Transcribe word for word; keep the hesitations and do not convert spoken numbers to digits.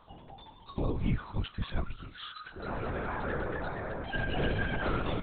ο ήχος της αυγής.